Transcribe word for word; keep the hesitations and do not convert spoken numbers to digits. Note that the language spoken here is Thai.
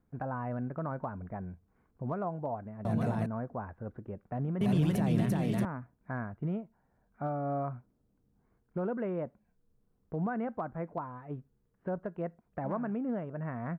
อันตรายมันก็น้อยกว่าเหมือนกันผมว่าลองบอร์ดเนี่ยอาจจะอันตรายน้อยกว่าเซิร์ฟสเก็ตแต่นี้ไม่ได้มีวิจัยนะอ่าทีนี้เอ่อโรลเลอร์เบลดผมว่าเนี้ยปลอดภัยกว่าไอ้เซิร์ฟสเก็ตแต่ว่ามันไม่เหนื่อยปัญหา